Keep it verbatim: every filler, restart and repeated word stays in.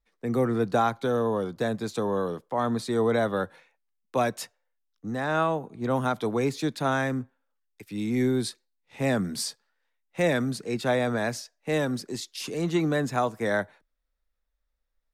than go to the doctor or the dentist or the pharmacy or whatever. But now you don't have to waste your time if you use Hims. Hims, H I M S, Hims is changing men's healthcare